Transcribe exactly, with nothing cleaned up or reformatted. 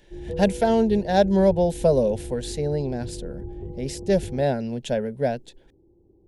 had found an admirable fellow for sailing master, a stiff man which I regret,